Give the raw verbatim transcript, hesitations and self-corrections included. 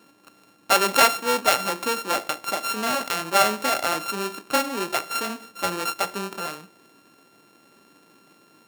I was grateful that her case was exceptional and warranted a significant reduction from the starting point.